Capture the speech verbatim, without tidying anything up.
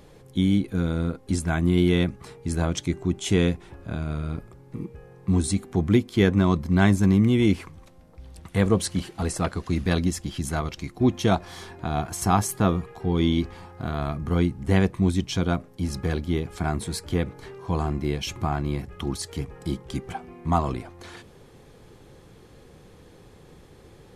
i e, izdanje je izdavačke kuće e, Muzik Publik, jedne od najzanimljivijih evropskih, ali svakako i belgijskih izdavačkih kuća, sastav koji broji devet muzičara iz Belgije, Francuske, Holandije, Španije, Turske i Kipra. Malolija.